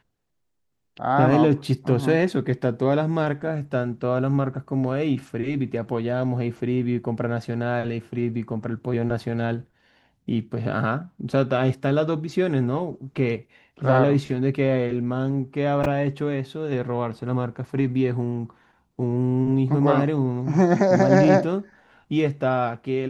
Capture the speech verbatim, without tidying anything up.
Ah, ¿Sabes? Lo no. chistoso Ujú. es eso, que están todas las marcas, están todas las marcas como hey, Freebie, te apoyamos, hey, Freebie, compra nacional, hey, Freebie, compra el pollo nacional. Y pues, ajá, o sea, ahí están las dos visiones, ¿no? Que está la Claro. visión de que el man que habrá hecho eso de robarse la marca Freebie es un, un hijo Un de madre, col- un, un maldito. Y está que